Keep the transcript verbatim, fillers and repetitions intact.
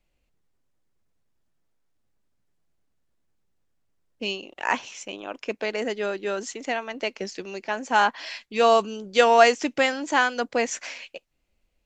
Sí, ay, señor, qué pereza. Yo, yo sinceramente que estoy muy cansada. Yo, yo estoy pensando, pues.